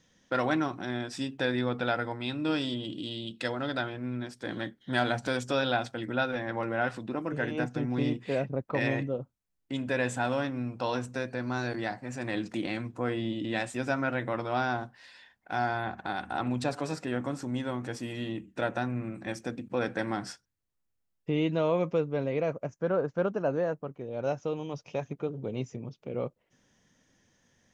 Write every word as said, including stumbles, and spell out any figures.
Pero bueno, eh, sí, te digo, te la recomiendo y, y qué bueno que también este, me, me hablaste de esto de las películas de Volver al Futuro, porque ahorita Sí, estoy sí, sí, muy te las eh, recomiendo. interesado en todo este tema de viajes en el tiempo y, y así, o sea, me recordó a, a, a- a muchas cosas que yo he consumido que sí tratan este tipo de temas. Sí, no, pues me alegra. Espero, espero te las veas porque de verdad son unos clásicos buenísimos, pero